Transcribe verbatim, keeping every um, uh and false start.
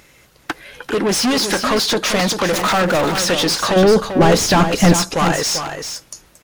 It was used for coastal transport of cargo such as coal, livestock, and supplies.